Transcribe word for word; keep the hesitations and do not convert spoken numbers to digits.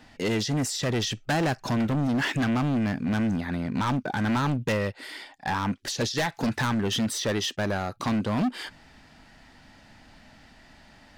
جنس شرج بلا كوندوم نحن ما من يعني ما عم انا ما عم عم بشجعكم تعملوا جنس شرج بلا كوندوم.